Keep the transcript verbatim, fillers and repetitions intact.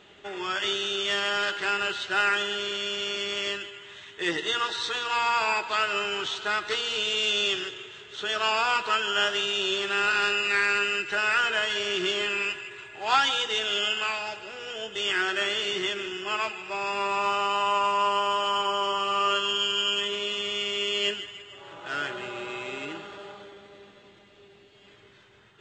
وإياك نستعين اهدنا الصراط المستقيم صراط الذين أنعمت عليهم غير المغضوب عليهم ولا الضالين آمين.